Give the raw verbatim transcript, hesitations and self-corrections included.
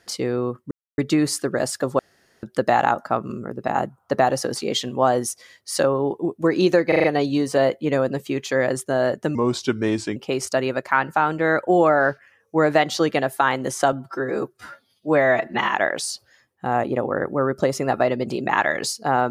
to reduce the risk of what the bad outcome or the bad the bad association was. So we're either going to use it, you know, in the future as the the most amazing case study of a confounder, or we're eventually going to find the subgroup where it matters. Uh, you know, we're we're replacing that vitamin D matters. Um,